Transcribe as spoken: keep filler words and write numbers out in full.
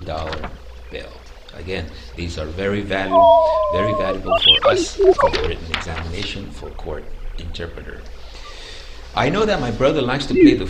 dollar bill. Again, these are very valuable, very valuable for us for the written examination for court interpreter. I know that my brother likes to play the